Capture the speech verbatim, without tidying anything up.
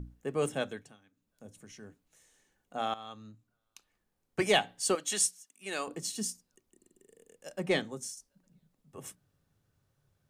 They both have their time. That's for sure. Um, but yeah, so just, you know, it's just, again, let's,